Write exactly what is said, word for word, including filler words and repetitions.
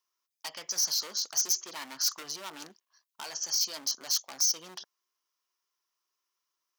Aquests assessors assistiran exclusivament a les sessions les quals siguin